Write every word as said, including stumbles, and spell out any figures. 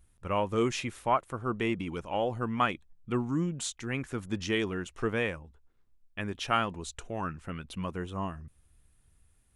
But although she fought for her baby with all her might, the rude strength of the jailers prevailed, and the child was torn from its mother's arm.